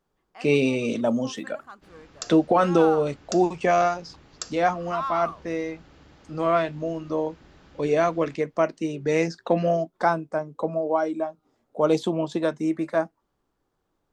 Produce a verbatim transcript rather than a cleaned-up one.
que la música. Tú cuando escuchas, llegas a una parte nueva del mundo o llegas a cualquier parte y ves cómo cantan, cómo bailan, cuál es su música típica,